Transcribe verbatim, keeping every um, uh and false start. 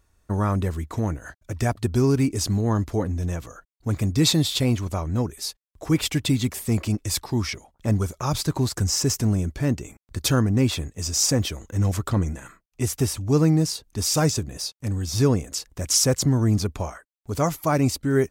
around every corner, adaptability is more important than ever. When conditions change without notice, quick strategic thinking is crucial. And with obstacles consistently impending, determination is essential in overcoming them. It's this willingness, decisiveness, and resilience that sets Marines apart. With our fighting spirit,